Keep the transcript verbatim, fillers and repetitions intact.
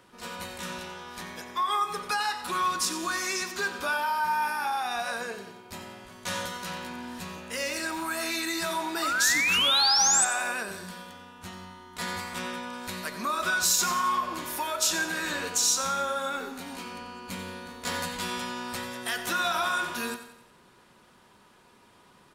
And on the back roads you wave goodbye. A M radio makes you cry. Like mother's song, fortunate son. At the